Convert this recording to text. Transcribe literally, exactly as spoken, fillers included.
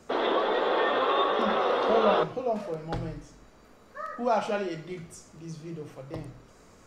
Hold on, hold on for a moment. Who actually edit this video for them?